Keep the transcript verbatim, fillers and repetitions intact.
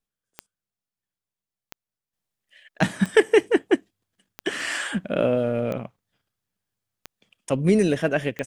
آه... طب مين اللي خد اخر كاس